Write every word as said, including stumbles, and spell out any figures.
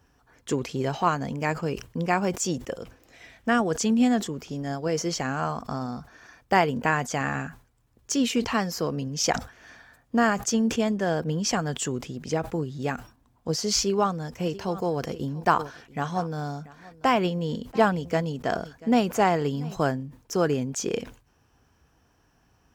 主题的话呢，应该会应该会记得。那我今天的主题呢，我也是想要呃带领大家继续探索冥想。那今天的冥想的主题比较不一样，我是希望呢可以透过我的引导，然后呢带领你，让你跟你的内在灵魂做连结。